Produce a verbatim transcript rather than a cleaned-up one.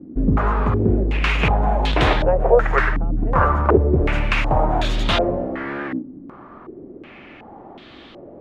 Nice work with the top ten.